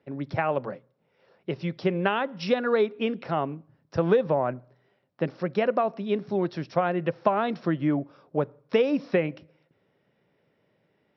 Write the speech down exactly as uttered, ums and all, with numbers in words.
and recalibrate. If you cannot generate income to live on, then forget about the influencers trying to define for you what they think